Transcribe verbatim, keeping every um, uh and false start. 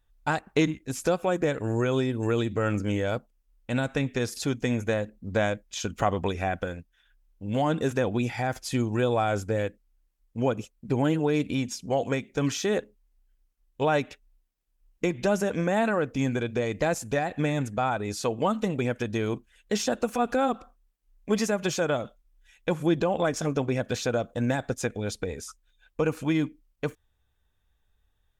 I, it, stuff like that really, really burns me up. And I think there's two things that that should probably happen. One is that we have to realize that what Dwayne Wade eats won't make them shit. Like, it doesn't matter at the end of the day. That's that man's body. So one thing we have to do is shut the fuck up. We just have to shut up. If we don't like something, we have to shut up in that particular space. But if we, if